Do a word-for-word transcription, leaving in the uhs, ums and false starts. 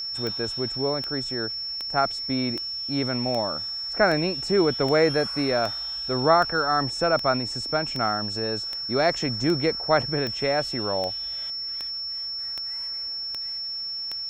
with this, which will increase your top speed even more. It's kind of neat too with the way that the uh, the rocker arm setup on these suspension arms is. You actually do get quite a bit of chassis roll.